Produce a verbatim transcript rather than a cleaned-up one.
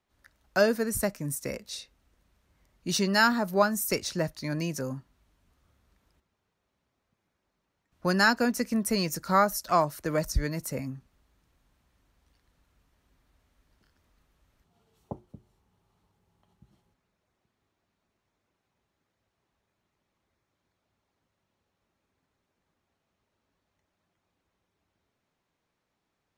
over the second stitch. You should now have one stitch left on your needle. We're now going to continue to cast off the rest of your knitting.